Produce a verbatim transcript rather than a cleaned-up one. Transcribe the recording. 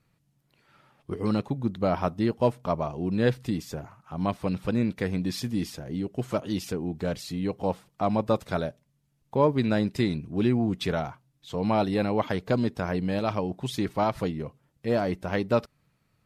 wuxuuna ku gudbaa haddii qof qaba uu neeftiisa ama fanfaniinka hindisidiisa iyo qufaciisa uu gaarsiiyo qof ama dad kale. covid nineteen weli wuu jiraa, Soomaaliyana waxay ka mid tahay meelaha uu ku sii faafayo ee ay tahay dad